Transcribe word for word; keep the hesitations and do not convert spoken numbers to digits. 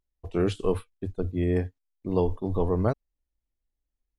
of Pitagui local government.